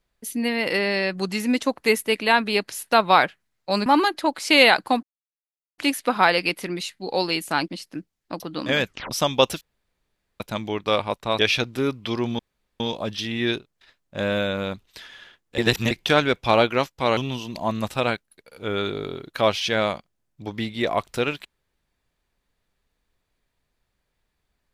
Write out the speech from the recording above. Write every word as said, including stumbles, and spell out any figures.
Şimdi e, Budizmi çok destekleyen bir yapısı da var. Onu ama çok şey kompleks bir hale getirmiş bu olayı sanmıştım okuduğumda. Evet, aslında Batı zaten burada hata yaşadığı durumu, acıyı e, entelektüel ve paragraf paragraf uzun uzun anlatarak e, karşıya bu bilgiyi aktarırken